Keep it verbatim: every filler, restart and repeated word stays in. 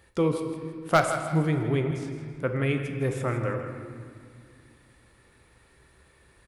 those fast-moving wings that made the thunder.